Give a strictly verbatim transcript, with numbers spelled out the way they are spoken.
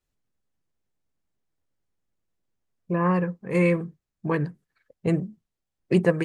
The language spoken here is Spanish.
Claro, eh, bueno, en- y también